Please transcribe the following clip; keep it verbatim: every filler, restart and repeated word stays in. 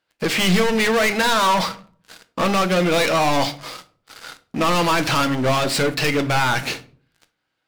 If he healed me right now, I'm not going to be like, oh, not on my timing, God, so take it back.